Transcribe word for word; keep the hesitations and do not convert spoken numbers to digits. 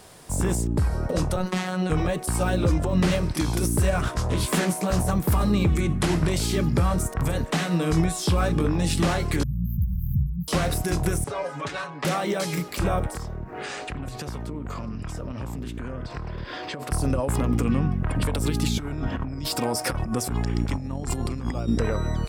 Sis, Unternehmen mit Zeilen, wo nehmt ihr das her? Ich find's langsam funny, wie du dich hier burnst, wenn Enemies schreiben, nicht like. Schreibst dir das auch, weil hat da ja geklappt. Ich bin auf die Tastatur gekommen, das hat man hoffentlich gehört. Ich hoffe, das ist in der Aufnahme drin. Ich werde das richtig schön nicht rauscutten, das wird genau so drin bleiben, Digga.